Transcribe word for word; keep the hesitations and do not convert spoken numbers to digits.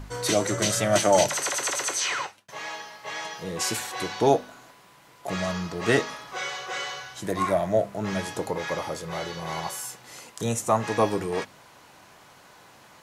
違う曲にしてみましょう。えー、シフトとコマンドで左側も同じところから始まります。インスタントダブルを